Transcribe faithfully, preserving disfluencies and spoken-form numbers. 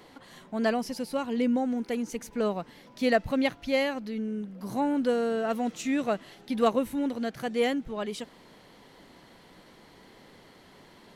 On a lancé ce soir Léman Montagne s'explore, qui est la première pierre d'une grande aventure qui doit refondre notre A D N pour aller chercher